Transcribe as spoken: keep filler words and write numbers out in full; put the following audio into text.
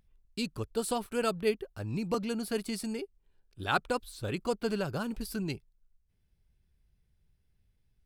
ఈ కొత్త software update అన్ని బగ్లను సరిచేసింది, ల్యాప్టాప్ సరికొత్తది లాగా అనిపిస్తుంది!